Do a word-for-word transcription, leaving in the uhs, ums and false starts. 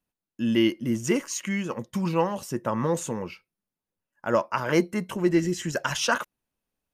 Les les excuses en tout genre, c'est un mensonge. Alors arrêtez de trouver des excuses à chaque